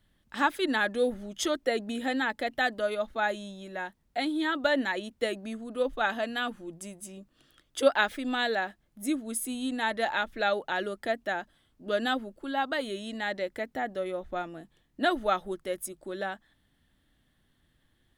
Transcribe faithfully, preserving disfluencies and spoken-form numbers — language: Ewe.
Hafi nàɖo ʋu tso tegbi hena ketadɔyɔƒea yiyi la, ehiã be nàyi tegbi ʋuɖoƒea hena ʋudidi. Tso afi ma la, di ʋu si yina ɖe aƒlawu alo keta, gblɔ na ʋukula be yeyina ɖe ketadɔyɔƒea me. Ne ʋua ho teti ko la,